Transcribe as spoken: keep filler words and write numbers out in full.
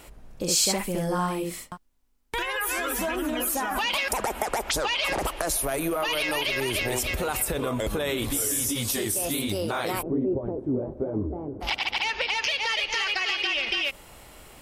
is Sheffield Live. That's right, you already know what it is, man. It's Platinum Plates, D J Ski, ninety-three point two F M.